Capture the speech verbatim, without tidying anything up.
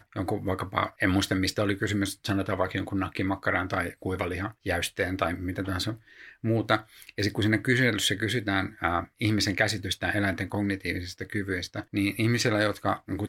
jonkun vaikkapa, en muista mistä oli kysymys, sanotaan vaikka jonkun nakkimakkaran tai kuivalihan jäysteen tai mitä tahansa muuta. Ja sitten kun siinä kyselyssä kysytään ää, ihmisen käsitystä eläinten kognitiivisista kyvyistä, niin ihmisillä, jotka niin